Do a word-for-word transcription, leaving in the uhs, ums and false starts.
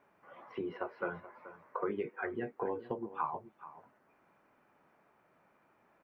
事實上佢亦係一個蘇跑